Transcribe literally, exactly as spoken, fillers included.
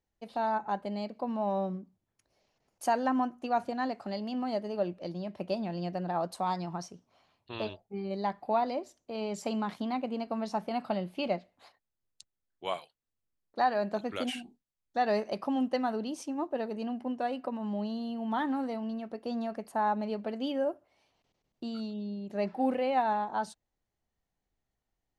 empieza a tener como charlas motivacionales con él mismo, ya te digo, el, el niño es pequeño, el niño tendrá ocho años o así, Mm, eh, las cuales eh, se imagina que tiene conversaciones con el Führer. wow, Claro, el entonces tiene, Flash. claro, es, es como un tema durísimo, pero que tiene un punto ahí como muy humano de un niño pequeño que está medio perdido y recurre a, a